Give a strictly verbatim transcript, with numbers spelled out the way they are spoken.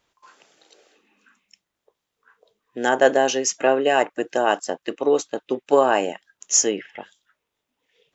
Надо даже исправлять пытаться. Ты просто тупая цифра.